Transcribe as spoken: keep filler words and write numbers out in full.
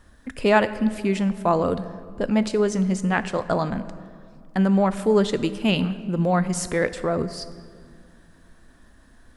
Chaotic confusion followed, but Mitchie was in his natural element, and the more foolish it became, the more his spirits rose.